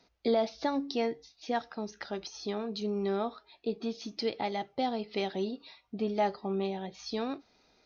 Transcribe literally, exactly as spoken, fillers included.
La cinquième circonscription du Nord était située à la périphérie de l'agglomération.